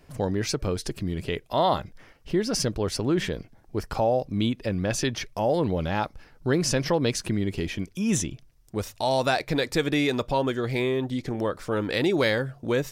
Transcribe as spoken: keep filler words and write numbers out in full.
form you're supposed to communicate on. Here's a simpler solution. With Call, Meet, and Message all in one app, RingCentral makes communication easy. With all that connectivity in the palm of your hand, you can work from anywhere with